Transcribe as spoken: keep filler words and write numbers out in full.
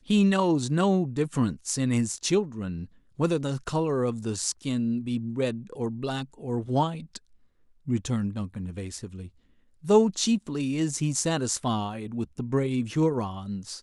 He knows no difference in his children, whether the color of the skin be red or black or white," returned Duncan evasively, "though chiefly is he satisfied with the brave Hurons.